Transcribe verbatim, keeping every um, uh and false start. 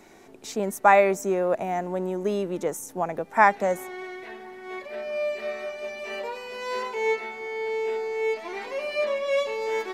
She inspires you, and when you leave, you just want to go practice.